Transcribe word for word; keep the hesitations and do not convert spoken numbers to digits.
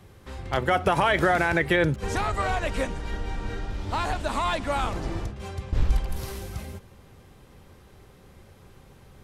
I've got the high ground, Anakin. It's over, Anakin. I have the high ground.